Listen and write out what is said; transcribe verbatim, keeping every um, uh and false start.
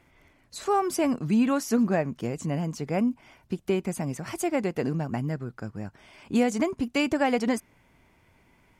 수험생 위로송과 함께 지난 한 주간 빅데이터 상에서 화제가 됐던 음악 만나볼 거고요. 이어지는 빅데이터가 알려주는